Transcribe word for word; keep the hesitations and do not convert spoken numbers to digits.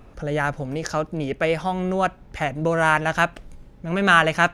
ภรรยาผมนี่เขาหนีไปห้องนวดแผนโบราณแล้วครับยังไม่มาเลยครับ